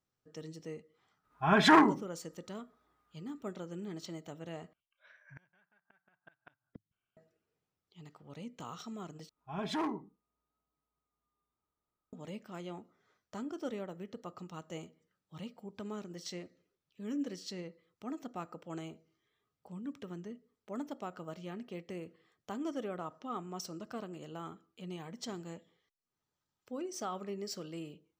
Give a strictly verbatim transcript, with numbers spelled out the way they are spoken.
தெரிஞ்சது. தூர செத்துட்டா என்ன பண்ணுறதுன்னு நினச்சனே தவிர எனக்கு ஒரே தாகமாக இருந்துச்சு. ஒரே காயம். தங்கதுரையோட வீட்டு பக்கம் பார்த்தேன். ஒரே கூட்டமாக இருந்துச்சு. எழுந்திருச்சு பணத்தை பார்க்க போனேன். கொண்டுபிட்டு வந்து பணத்தை பார்க்க வரியான்னு கேட்டு தங்கதுரையோட அப்பா அம்மா சொந்தக்காரங்க எல்லாம் என்னை அடித்தாங்க. போய் சாவடின்னு சொல்லி